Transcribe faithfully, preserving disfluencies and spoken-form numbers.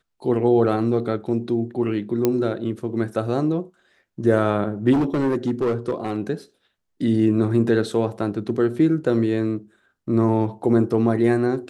corroborando acá con tu currículum la info que me estás dando. Ya vimos con el equipo esto antes y nos interesó bastante tu perfil. También nos comentó Mariana